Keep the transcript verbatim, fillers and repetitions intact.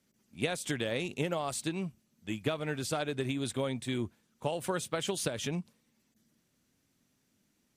yesterday in Austin, the governor decided that he was going to call for a special session.